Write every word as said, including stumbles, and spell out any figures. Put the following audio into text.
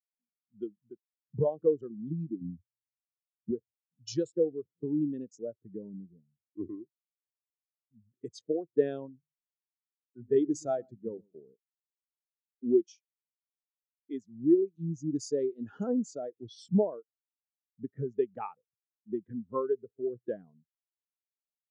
the, the Broncos are leading with just over three minutes left to go in the game. Mm-hmm. It's fourth down. They decide to go for it, which is really easy to say in hindsight was smart because they got it. They converted the fourth down.